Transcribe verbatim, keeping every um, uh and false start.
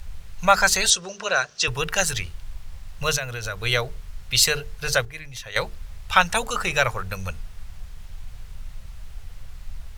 माखासे सुबुंफोरा जोबोद गाज्रि। मोजां रोजाबैयाव बिसोर रोजाबगिरिनि सायाव फान्थाव गोखै गारहरदोंमोन।